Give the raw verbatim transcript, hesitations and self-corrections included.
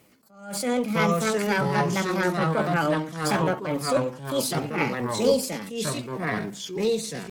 ขอเชิญทานฟังข่าวกับนำทางของพวกเราสำหรับวันศุกร์ที่สิบห้าเมษายน